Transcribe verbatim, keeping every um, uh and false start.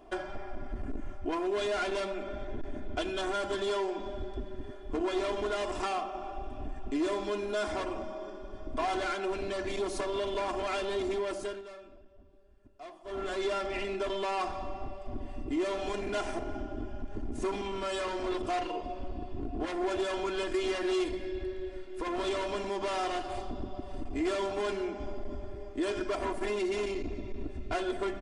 وهو يعلم أن هذا اليوم هو يوم الأضحى، يوم النحر. قال عنه النبي صلى الله عليه وسلم: أفضل الأيام عند الله يوم النحر ثم يوم القر، وهو اليوم الذي يليه، فهو يوم مبارك، يوم يذبح فيه الحج